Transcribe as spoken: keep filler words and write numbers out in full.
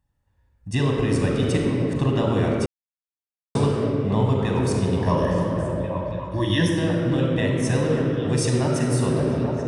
Делопроизводитель в трудовой артели. Новоперовский Николай. Уезда ноль пять целых восемнадцать сотых.